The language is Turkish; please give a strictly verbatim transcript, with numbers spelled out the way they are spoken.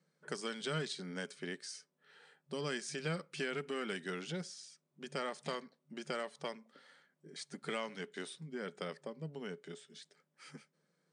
kazanacağı için Netflix. Dolayısıyla P R'ı böyle göreceğiz. Bir taraftan bir taraftan işte Crown yapıyorsun, diğer taraftan da bunu yapıyorsun işte.